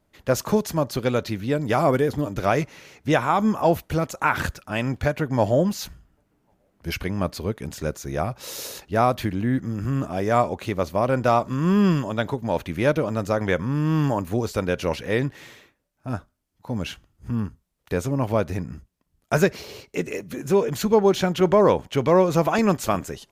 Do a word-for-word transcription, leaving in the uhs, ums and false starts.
Das kurz mal zu relativieren, ja, aber der ist nur an drei. Wir haben auf Platz acht einen Patrick Mahomes. Wir springen mal zurück ins letzte Jahr. Ja, Tüdelü, mhm, ah ja, okay, was war denn da? Mm, und dann gucken wir auf die Werte und dann sagen wir, mm, und wo ist dann der Josh Allen? Ah, komisch. Hm, der ist immer noch weit hinten. Also, so im Super Bowl stand Joe Burrow. Joe Burrow ist auf einundzwanzig.